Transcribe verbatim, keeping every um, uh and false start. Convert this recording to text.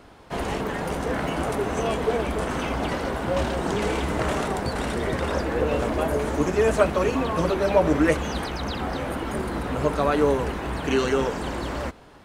Usted tiene Santorini, nosotros tenemos Burlesque, mejor caballo criollo